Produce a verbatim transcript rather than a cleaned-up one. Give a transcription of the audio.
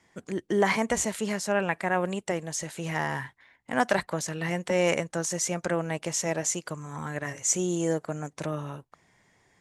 l- la gente se fija solo en la cara bonita y no se fija en otras cosas. La gente, entonces siempre uno hay que ser así como agradecido con otros,